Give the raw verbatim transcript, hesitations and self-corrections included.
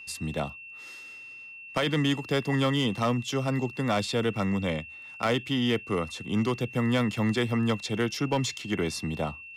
있습니다. 바이든 미국 대통령이 다음 주 한국 등 아시아를 방문해 아이피이에프, 즉 인도태평양 경제협력체를 출범시키기로 했습니다.